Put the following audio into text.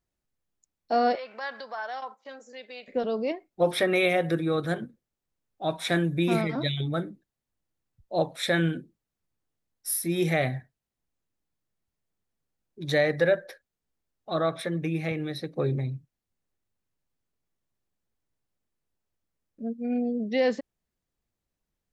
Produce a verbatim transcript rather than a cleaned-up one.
अ, एक बार दोबारा options repeat करोगे? ऑप्शन ए है दुर्योधन, ऑप्शन बी है हाँ। जामवन, ऑप्शन सी है जयद्रथ, और ऑप्शन डी है इनमें से कोई नहीं। हम्म, जैसे